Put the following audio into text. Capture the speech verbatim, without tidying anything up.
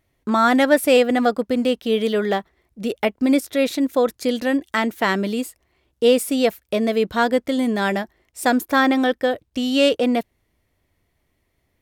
മാനവസേവന വകുപ്പിന്റെ കീഴിലുള്ള the administration for children and families (A C F) എന്ന വിഭാഗത്തിൽ നിന്നാണ് സംസ്ഥാനങ്ങൾക്ക് ടിഎഎൻഎഫ്